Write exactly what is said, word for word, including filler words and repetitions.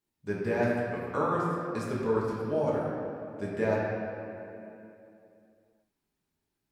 The death of earth is the birth of water. The death